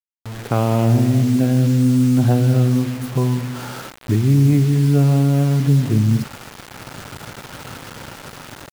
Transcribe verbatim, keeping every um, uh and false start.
Kind and helpful, these are the things